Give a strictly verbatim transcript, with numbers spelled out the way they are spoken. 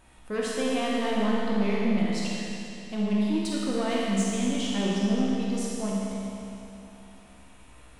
First they had that I wanted to marry the minister, and when he took a wife in Standish, I was known to be disappointed.